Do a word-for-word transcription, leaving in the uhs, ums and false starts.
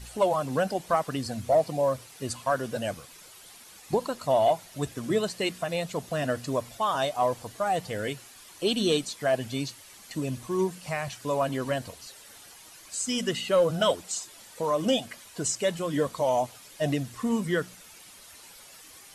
flow on rental properties in Baltimore is harder than ever. Book a call with the Real Estate Financial Planner to apply our proprietary eighty-eight strategies to improve cash flow on your rentals. See the show notes for a link to schedule your call and improve your